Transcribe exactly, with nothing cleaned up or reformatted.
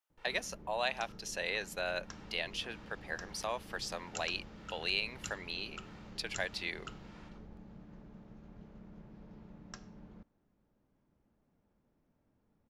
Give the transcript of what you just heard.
I guess all I have to say is that Dan should prepare himself for some light bullying from me to try to...